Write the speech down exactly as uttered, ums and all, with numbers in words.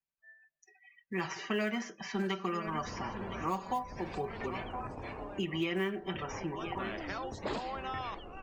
Las flores son de color rosa, rojo o púrpura y vienen en racimos de colores.